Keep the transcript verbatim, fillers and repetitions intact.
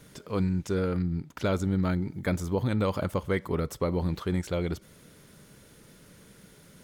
Und ähm, klar sind wir mal ein ganzes Wochenende auch einfach weg oder zwei Wochen im Trainingslager. Das